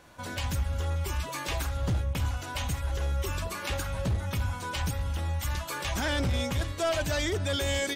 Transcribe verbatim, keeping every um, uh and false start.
है नी गिद्दड़ जाई दलेरी